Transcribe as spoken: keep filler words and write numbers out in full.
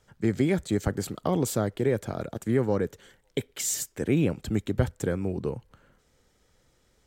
Vi vet ju faktiskt med all säkerhet här att vi har varit extremt mycket bättre än Modo.